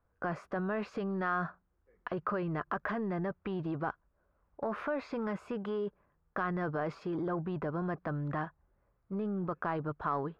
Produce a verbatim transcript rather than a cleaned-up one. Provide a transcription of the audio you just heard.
ꯀꯁꯇꯃꯔꯁꯤꯡꯅ ꯑꯩꯈꯣꯏꯅ ꯑꯈꯟꯅꯅ ꯄꯤꯔꯤꯕ ꯑꯣꯐꯔꯁꯤꯡ ꯑꯁꯤꯒꯤ ꯀꯥꯟꯅꯕ ꯑꯁꯤ ꯂꯧꯕꯤꯗꯕ ꯃꯇꯝꯗ ꯅꯤꯡꯕ ꯀꯥꯏꯕ ꯐꯥꯎꯏ꯫